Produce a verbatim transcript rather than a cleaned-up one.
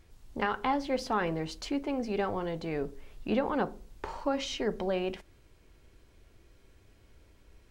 Now, as you're sawing, there's two things you don't want to do. You don't want to push your blade